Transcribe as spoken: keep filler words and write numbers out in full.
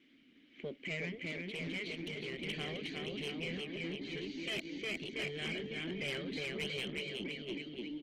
For parents changes in your child's behavior, success, alarm bells ringing.